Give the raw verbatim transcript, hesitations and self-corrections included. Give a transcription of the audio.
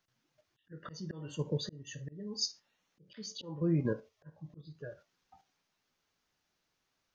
Le président de son conseil de surveillance est Christian Bruhn, un compositeur.